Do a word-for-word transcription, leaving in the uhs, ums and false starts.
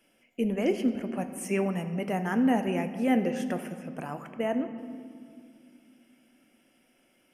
In welchen Proportionen miteinander reagierende Stoffe verbraucht werden?